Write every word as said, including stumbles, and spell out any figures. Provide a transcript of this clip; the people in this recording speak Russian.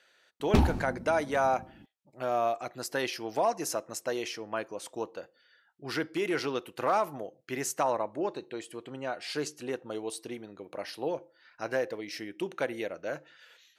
Только когда я э, от настоящего Валдиса, от настоящего Майкла Скотта уже пережил эту травму, перестал работать, то есть вот у меня шесть лет моего стриминга прошло, а до этого еще YouTube-карьера, да,